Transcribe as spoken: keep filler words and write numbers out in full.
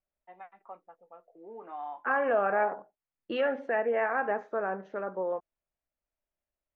Hai mai incontrato qualcuno? Allora, io in Serie A adesso lancio la bomba.